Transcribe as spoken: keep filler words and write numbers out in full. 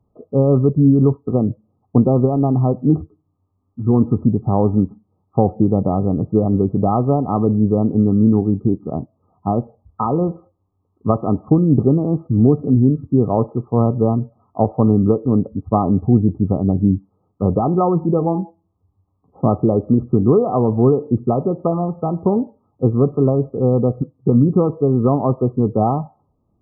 äh, wird die Luft brennen. Und da werden dann halt nicht so und so viele tausend VfBler da sein. Es werden welche da sein, aber die werden in der Minorität sein. Heißt, alles, was an Pfunden drin ist, muss im Hinspiel rausgefeuert werden, auch von den Blöcken und zwar in positiver Energie. Weil dann glaube ich wiederum, zwar vielleicht nicht zu null, aber wohl, ich bleibe jetzt bei meinem Standpunkt, es wird vielleicht äh, das, der Mythos der Saison ausgerechnet da,